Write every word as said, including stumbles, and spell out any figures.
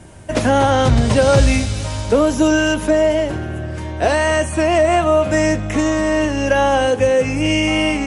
थाम जोली तो जुल्फे ऐसे वो बिखरा गई।